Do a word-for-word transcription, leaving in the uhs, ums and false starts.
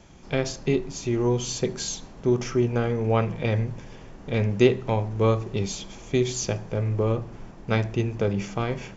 S eight Zero six two three nine one M and Date of birth IS fifth September nineteen thirty five.